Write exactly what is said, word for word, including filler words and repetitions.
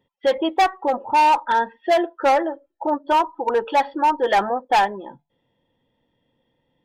Cette étape comprend un seul col comptant pour le classement de la montagne.